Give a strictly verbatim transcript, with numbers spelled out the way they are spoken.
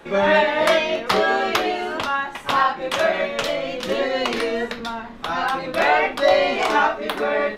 Birthday to you, happy birthday to you, happy birthday, happy birthday.